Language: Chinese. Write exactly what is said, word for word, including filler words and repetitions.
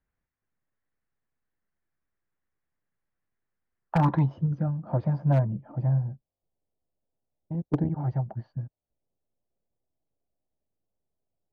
哦，对，新疆好像是那里，好像是。哎，不对，又好像不是。